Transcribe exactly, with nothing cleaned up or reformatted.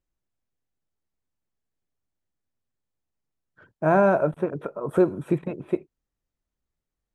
آه في في في في, في